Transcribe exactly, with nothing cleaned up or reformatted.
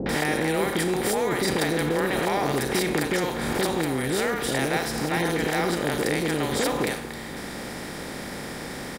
And, you know, to move forward, sometimes they're burning all of the team control token reserves, and that's nine hundred thousand of the Agent of Sophia.